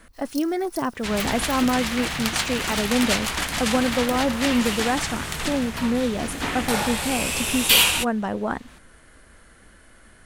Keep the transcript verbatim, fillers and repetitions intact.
A few minutes afterward, I saw Marguerite from the street at a window of one of the large rooms of the restaurant, pulling the camellias of her bouquet to pieces one by one.